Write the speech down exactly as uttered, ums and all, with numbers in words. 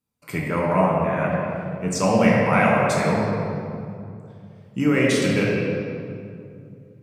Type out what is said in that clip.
Could go wrong, Dad. It's only a mile or two. You aged a bit